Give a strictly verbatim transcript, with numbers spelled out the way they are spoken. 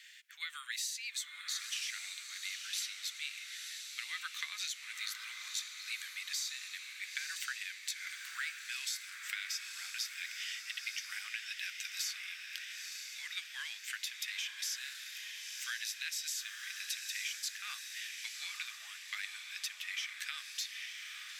Whoever receives one such child of my name receives me, but whoever causes one of these little ones who believe in me to sin, it would be better for him to have a great millstone fastened around his neck and to be drowned in the depth of the sea. Woe to the world for temptation to sin, for it is necessary that temptations come, but woe to the one by whom the temptation comes.